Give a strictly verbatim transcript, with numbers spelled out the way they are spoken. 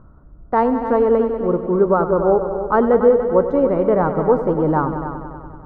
Time ட்ரையலை ஒரு குழுவாகவோ அல்லது ஒற்றை ரைடராகவோ செய்யலாம்.